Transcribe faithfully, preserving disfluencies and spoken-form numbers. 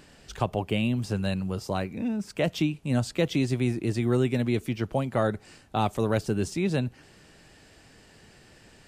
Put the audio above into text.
a couple games and then was like eh, sketchy. You know, sketchy is if he's is he really going to be a future point guard uh, for the rest of the season?